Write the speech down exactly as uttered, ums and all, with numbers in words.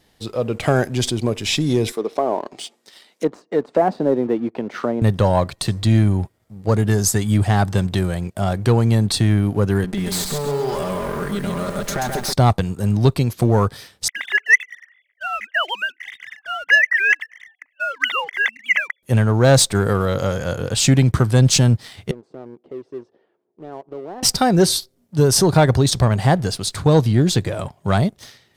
a deterrent just as much as she is for the firearms. It's it's fascinating that you can train a dog to do what it is that you have them doing, uh, going into whether it be a school or you know a, a traffic stop and, and looking for. In an arrest or, or a, a shooting prevention in some cases. Now, the last time this the Sylacauga Police Department had this was twelve years ago, right?